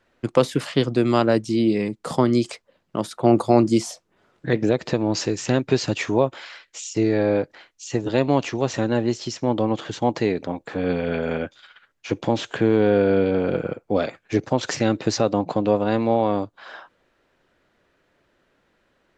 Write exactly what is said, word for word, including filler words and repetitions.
ne pas souffrir de maladies euh, chroniques lorsqu'on grandisse. Exactement, c'est, c'est un peu ça, tu vois. C'est euh, c'est vraiment, tu vois, c'est un investissement dans notre santé. Donc, euh, je pense que, euh, ouais, je pense que c'est un peu ça. Donc, on doit vraiment, euh,